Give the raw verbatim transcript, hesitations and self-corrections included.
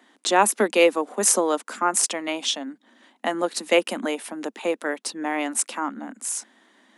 Jasper gave a whistle of consternation and looked vacantly from the paper to Marian's countenance.